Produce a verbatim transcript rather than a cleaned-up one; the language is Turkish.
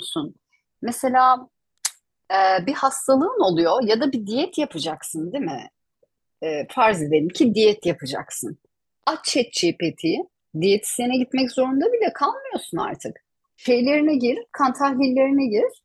yapıyorsun. Mesela e, bir hastalığın oluyor ya da bir diyet yapacaksın, değil mi? E, farz edelim ki diyet yapacaksın. Aç ChatGPT'yi. Diyetisyene gitmek zorunda bile kalmıyorsun artık. Şeylerine gir, kan tahlillerine gir.